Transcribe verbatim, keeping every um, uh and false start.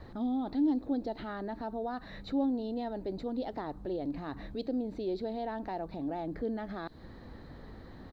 อ๋อถ้างั้นควรจะทานนะคะเพราะว่าช่วงนี้เนี่ยมันเป็นช่วงที่อากาศเปลี่ยนค่ะวิตามินซีจะช่วยให้ร่างกายเราแข็งแรงขึ้นนะคะ